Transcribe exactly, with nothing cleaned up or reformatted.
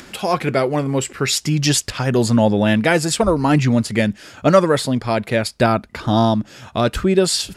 talking about one of the most prestigious titles in all the land. Guys, I just want to remind you once again, another wrestling podcast dot com. Uh, tweet us,